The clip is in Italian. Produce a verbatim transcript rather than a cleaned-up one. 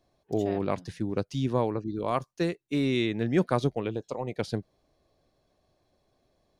o Certo. l'arte figurativa o la videoarte, e nel mio caso con l'elettronica sem